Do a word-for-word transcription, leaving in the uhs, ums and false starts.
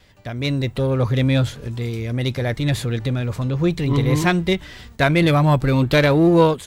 también de todos los gremios de América Latina sobre el tema de los fondos buitre, interesante. Uh-huh. También le vamos a preguntar a Hugo